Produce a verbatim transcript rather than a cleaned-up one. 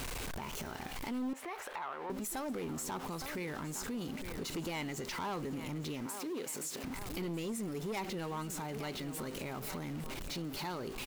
Spectacular. And in this next hour, we'll be celebrating Stockwell's career on screen, which began as a child in the M G M studio system. And amazingly, he acted alongside legends like Errol Flynn, Gene Kelly,